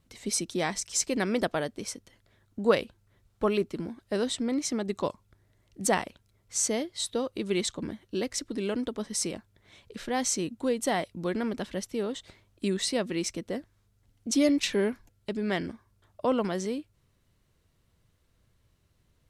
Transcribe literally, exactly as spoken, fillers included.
τη φυσική άσκηση και να μην τα παρατήσετε. Γκουέι, πολύτιμο, εδώ σημαίνει σημαντικό. Τζάι, σε, στο ή βρίσκομαι, λέξη που δηλώνει τοποθεσία. Η φράση γκουέι τζάι μπορεί να μεταφραστεί ως η ουσία βρίσκεται. Jian chi, επιμένω. Όλο μαζί.